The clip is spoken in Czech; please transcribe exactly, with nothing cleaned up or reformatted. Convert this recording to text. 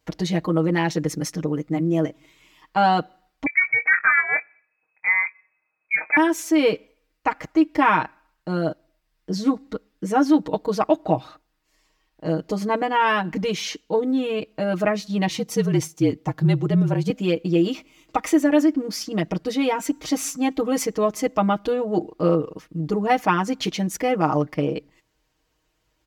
protože jako novináři bychom si to dovolit neměli. Uh, asi taktika uh, zub za zub, oko za oko. Uh, to znamená, když oni uh, vraždí naši civilisti, tak my budeme vraždit je, jejich, tak se zarazit musíme, protože já si přesně tuhle situaci pamatuju uh, v druhé fázi čečenské války,